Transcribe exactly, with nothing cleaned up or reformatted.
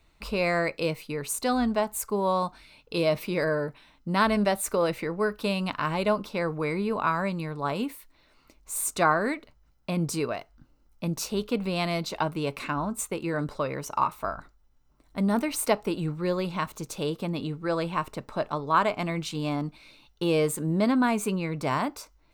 care if you're still in vet school, if you're not in vet school, if you're working. I don't care where you are in your life. Start and do it, and take advantage of the accounts that your employers offer. Another step that you really have to take and that you really have to put a lot of energy in is minimizing your debt